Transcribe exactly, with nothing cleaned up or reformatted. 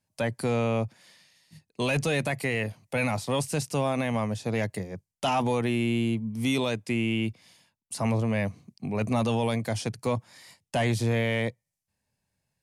tak uh, leto je také pre nás rozcestované, máme všelijaké tábory, výlety, samozrejme letná dovolenka, všetko. Takže